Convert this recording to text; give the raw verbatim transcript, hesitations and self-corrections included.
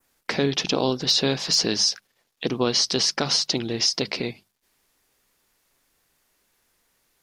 Coated all the surfaces, it was disgustingly sticky.